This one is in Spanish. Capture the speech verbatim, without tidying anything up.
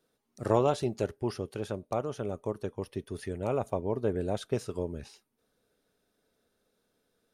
Rodas interpuso tres amparos en la Corte Constitucional a favor de Velásquez Gómez.